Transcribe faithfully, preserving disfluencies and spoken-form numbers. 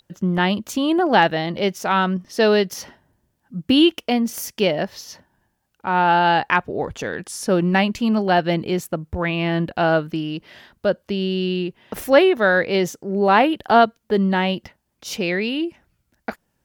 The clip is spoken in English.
It's nineteen eleven. It's um so it's Beak and Skiff's uh apple orchards. So nineteen eleven is the brand of the, but the flavor is Light Up the Night Cherry.